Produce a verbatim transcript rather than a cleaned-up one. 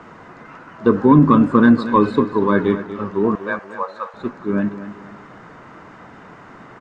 The Bonn Conference also provided a roadmap for subsequent